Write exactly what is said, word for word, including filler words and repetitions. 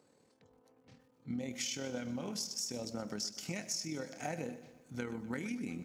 Make sure that most sales members can't see or edit the rating